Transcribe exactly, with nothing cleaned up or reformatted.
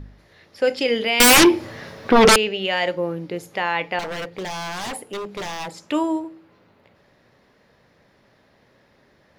So children, today we are going to start our class in class two.